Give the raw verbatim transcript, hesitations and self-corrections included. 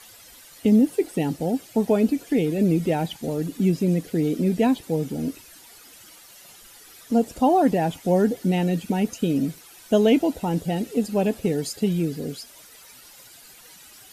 In this example, we're going to create a new dashboard using the Create New Dashboard link. Let's call our dashboard Manage My Team. The label content is what appears to users.